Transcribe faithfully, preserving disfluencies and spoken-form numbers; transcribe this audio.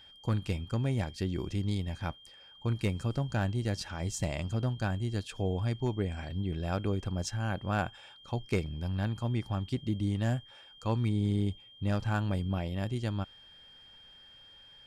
คนเก่งก็ไม่อยากจะอยู่ที่นี่นะครับคนเก่งเขาต้องการที่จะฉายแสงเขาต้องการที่จะโชว์ให้ผู้บริหารอยู่แล้วโดยธรรมชาติว่าเขาเก่งดังนั้นเขามีความคิดดีๆนะเขามีแนวทางใหม่ๆนะที่จะมา